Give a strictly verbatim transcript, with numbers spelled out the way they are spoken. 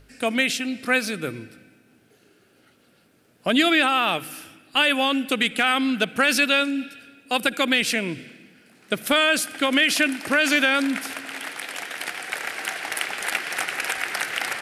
Commission President. On your behalf, I want to become the President of the Commission, the first Commission President